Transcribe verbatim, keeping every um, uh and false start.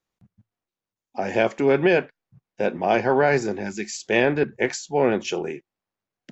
I have to admit that my horizon has expanded exponentially.